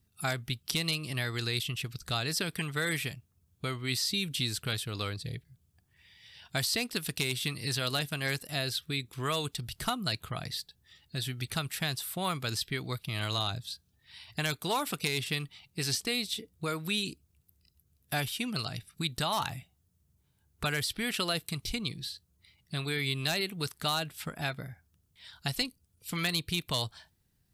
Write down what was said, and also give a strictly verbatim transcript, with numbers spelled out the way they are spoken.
our beginning in our relationship with God. It's our conversion, where we receive Jesus Christ, our Lord and Savior. Our sanctification is our life on earth as we grow to become like Christ, as we become transformed by the Spirit working in our lives. And our glorification is a stage where we, our human life, we die, but our spiritual life continues, and we are united with God forever. I think for many people,